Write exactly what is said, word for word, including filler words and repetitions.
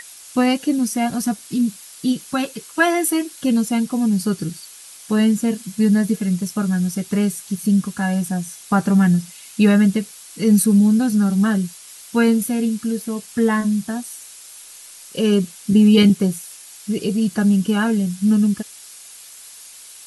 Puede que no sean, o sea, y, y puede, puede ser que no sean como nosotros. Pueden ser de unas diferentes formas, no sé, tres, qui- cinco cabezas, cuatro manos. Y obviamente en su mundo es normal. Pueden ser incluso plantas eh, vivientes y, y también que hablen. Uno nunca.